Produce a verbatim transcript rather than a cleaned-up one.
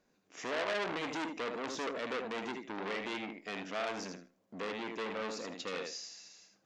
Floral magic can also add magic to wedding and dance venue tables and chairs.